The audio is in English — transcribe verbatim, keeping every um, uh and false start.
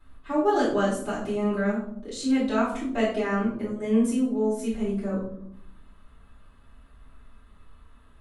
How well it was, thought the young girl, that she had doffed her bedgown and linsey-woolsey petticoat.